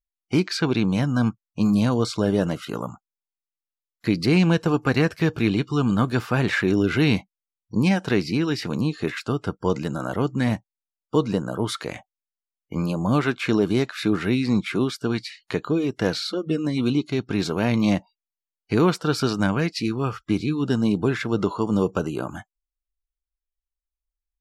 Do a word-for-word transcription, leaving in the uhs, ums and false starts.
и к современным неославянофилам. К идеям этого порядка прилипло много фальши и лжи, не отразилось в них и что-то подлинно народное, подлинно русское. Не может человек всю жизнь чувствовать какое-то особенное и великое призвание и остро сознавать его в периоды наибольшего духовного подъема.